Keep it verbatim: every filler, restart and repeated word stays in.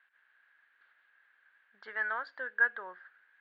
девяностых годов